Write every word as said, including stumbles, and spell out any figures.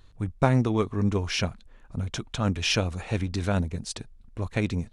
We banged the workroom door shut, and I took time to shove a heavy divan against it, blockading it.